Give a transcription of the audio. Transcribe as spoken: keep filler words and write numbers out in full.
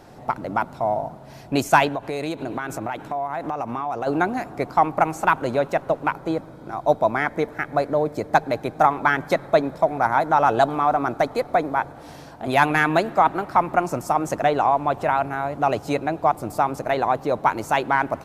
bạc để bạc thò nị say bọc kê riệp nâng ban sầm rạch thò ấy đó là mau ở lâu nắng cái không prăng sập để do chất tục đạ tiết Obama tiệp hạ bay đôi chỉ tật để cái tròn ban chất pin thông là ấy đó là lâm mau ra màn tay tiết pin bạnอย่างน้ำmấy cọt nó không prăng sần xăm sực đây lọ môi trào này đó là chuyện nó cọt sần xăm sực đây lọ chiều bạn để say ban